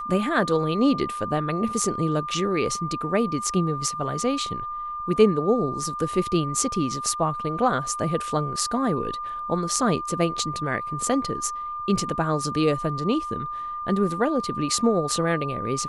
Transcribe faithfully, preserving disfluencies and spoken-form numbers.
They had all they needed for their magnificently luxurious and degraded scheme of civilization. Within the walls of the fifteen cities of sparkling glass they had flung skyward, on the sites of ancient American centres, into the bowels of the earth underneath them, and with relatively small surrounding areas